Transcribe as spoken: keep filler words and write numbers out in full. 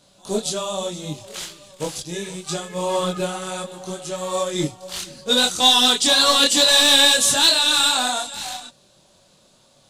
کجایی گفتی جمادم کجایی به خاک اجر سرم